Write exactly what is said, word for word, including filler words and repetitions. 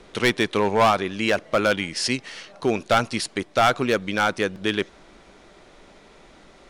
potrete trovare lì al Pallarisi con tanti spettacoli abbinati a delle